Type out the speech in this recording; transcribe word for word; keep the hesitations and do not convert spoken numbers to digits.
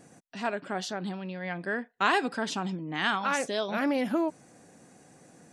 had a crush on him when you were younger. I have a crush on him now, I, still. I mean, who...